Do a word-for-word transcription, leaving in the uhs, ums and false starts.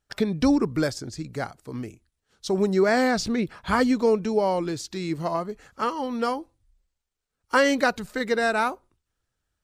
I can do the blessings he got for me. So when you ask me, how you going to do all this, Steve Harvey? I don't know. I ain't got to figure that out.